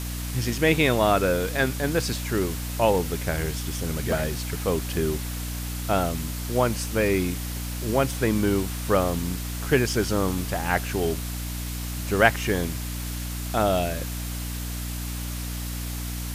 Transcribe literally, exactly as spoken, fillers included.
Because he's making a lot of, and, and this is true of all of the Cahiers du Cinema guys, right. Truffaut too. Um, once they, once they move from criticism to actual direction, uh,